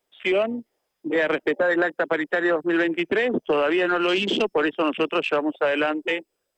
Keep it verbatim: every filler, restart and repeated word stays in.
de respetar el acta paritaria dos mil veintitrés, todavía no lo hizo, por eso nosotros llevamos adelante